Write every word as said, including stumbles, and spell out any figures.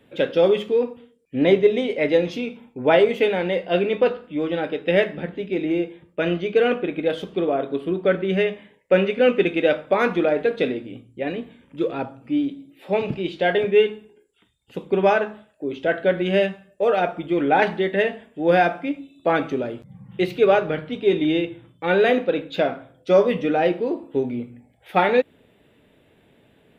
कक्षा चौबीस को नई दिल्ली एजेंसी वायुसेना ने अग्निपथ योजना के तहत भर्ती के लिए पंजीकरण प्रक्रिया शुक्रवार को शुरू कर दी है। पंजीकरण प्रक्रिया पाँच जुलाई तक चलेगी, यानी जो आपकी फॉर्म की स्टार्टिंग डेट शुक्रवार को स्टार्ट कर दी है और आपकी जो लास्ट डेट है वो है आपकी पाँच जुलाई। इसके बाद भर्ती के लिए ऑनलाइन परीक्षा चौबीस जुलाई को होगी। फाइनल